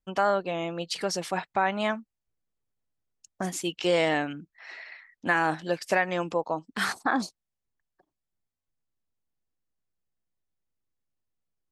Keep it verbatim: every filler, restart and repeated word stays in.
contado que mi chico se fue a España, así que mm, nada, lo extraño un poco.